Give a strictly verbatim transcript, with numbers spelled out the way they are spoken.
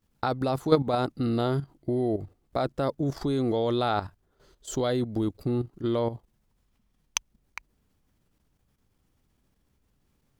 Ablafue ba nna wo pata ufue ngola suai buekun lo.